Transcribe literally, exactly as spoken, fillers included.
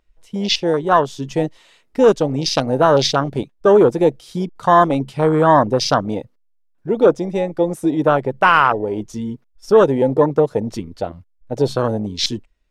T 恤、钥匙圈，各种你想得到的商品都有这个 keep calm and carry on 在上面。如果今天公司遇到一个大危机，所有的员工都很紧张，那这时候呢，你是